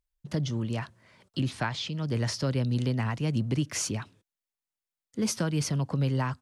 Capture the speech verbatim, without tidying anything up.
Giulia, il fascino della storia millenaria di Brixia. Le storie sono come l'acqua